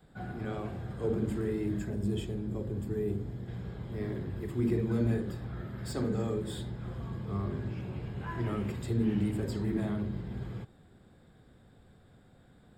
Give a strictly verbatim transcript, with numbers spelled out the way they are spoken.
You know, open three, transition, open three. And if we can limit some of those, um, you know, continue the defensive rebound,